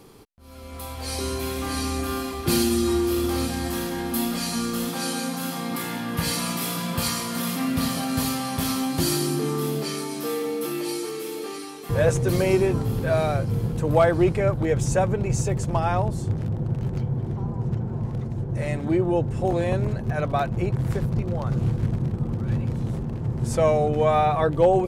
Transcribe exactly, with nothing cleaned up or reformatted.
Estimated uh, to Wairika, we have seventy-six miles, and we will pull in at about eight fifty-one. So uh, our goal